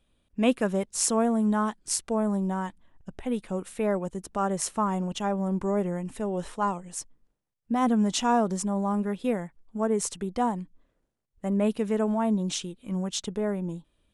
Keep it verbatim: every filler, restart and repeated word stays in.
Make of it, soiling not, spoiling not, a petticoat fair with its bodice fine, which I will embroider and fill with flowers. Madam, the child is no longer here. What is to be done? Then make of it a winding sheet in which to bury me.